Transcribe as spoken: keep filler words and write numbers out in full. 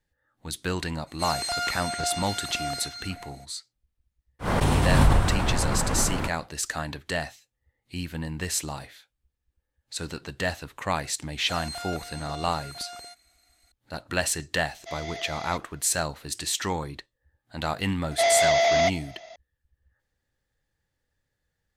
was building up life for countless multitudes of peoples. He therefore teaches us to seek out this kind of death, even in this life, so that the death of Christ may shine forth in our lives, that blessed death by which our outward self is destroyed and our inmost self renewed.